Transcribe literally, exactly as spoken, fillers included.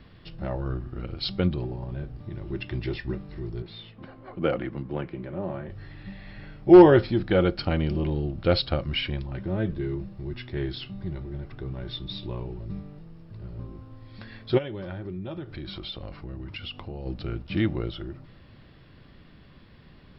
power uh, spindle on it, you know, which can just rip through this without even blinking an eye. Or if you've got a tiny little desktop machine like I do, in which case, you know, we're going to have to go nice and slow. And, uh, so anyway, I have another piece of software which is called uh, GWizard.